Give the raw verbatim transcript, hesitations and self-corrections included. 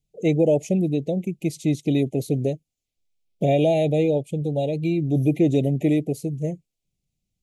एक बार ऑप्शन दे देता हूँ कि किस चीज के लिए प्रसिद्ध है। पहला है भाई ऑप्शन तुम्हारा कि बुद्ध के जन्म के लिए प्रसिद्ध है।